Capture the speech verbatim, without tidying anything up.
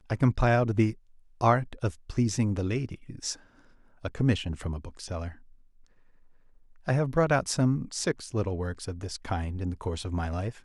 I compiled The Art of Pleasing the Ladies, a commission from a bookseller. I have brought out some six little works of this kind in the course of my life.